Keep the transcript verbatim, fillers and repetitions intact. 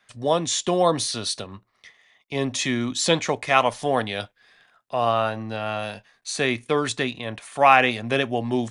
one storm system into Central California on, uh, say, Thursday and Friday, and then it will move